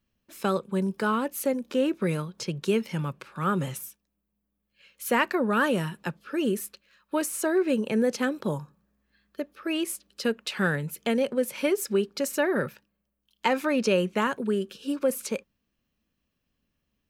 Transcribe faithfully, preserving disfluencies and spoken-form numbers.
felt when God sent Gabriel to give him a promise. Zechariah, a priest, was serving in the temple. The priest took turns, and it was his week to serve. Every day that week he was to